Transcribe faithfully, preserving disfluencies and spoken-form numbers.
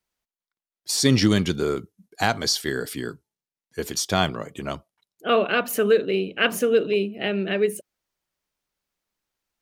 sends you into the atmosphere if you're, if it's timed right, you know? Oh, absolutely. Absolutely. Um, I was